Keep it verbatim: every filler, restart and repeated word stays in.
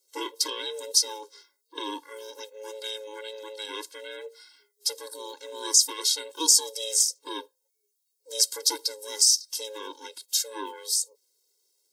that time until uh, early, like, Monday morning, Monday afternoon. Typical M L S fashion. Also, these, uh, these protected lists came out, like, two hours